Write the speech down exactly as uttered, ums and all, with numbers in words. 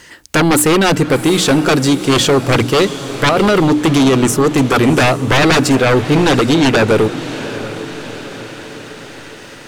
ತಮ್ಮ ಸೇನಾಧಿಪತಿ ಶಂಕರ್ಜಿ ಕೇಶವ್ ಫಡ್ಕೆ ಪಾರ್ನರ್ ಮುತ್ತಿಗೆಯಲ್ಲಿ ಸೋತಿದ್ದರಿಂದ ಬಾಲಾಜಿರಾವ್ ಹಿನ್ನಡೆಗೆ ಈಡಾದರು.